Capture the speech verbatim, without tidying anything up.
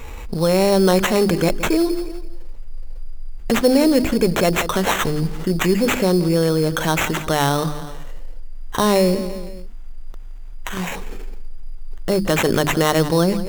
Where am I trying to get to? As the man repeated Jed's question, he drew his hand wearily across his brow. I... I... It doesn't much matter, boy.